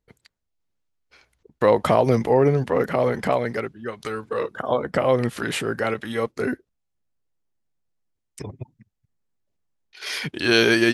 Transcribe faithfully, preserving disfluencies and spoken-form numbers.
Bro, Colin Borden, bro, Colin, Colin gotta be up there, bro. Colin, Colin for sure gotta be up there. Yeah, yeah,